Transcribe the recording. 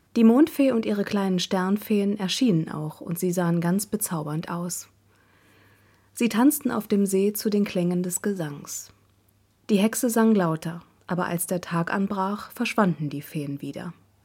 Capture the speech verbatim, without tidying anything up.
Die Mondfee und ihre kleinen Sternfeen erschienen auch, und sie sahen ganz bezaubernd aus. Sie tanzten auf dem See zu den Klängen des Gesangs. Die Hexe sang lauter, aber als der Tag anbrach, verschwanden die Feen wieder.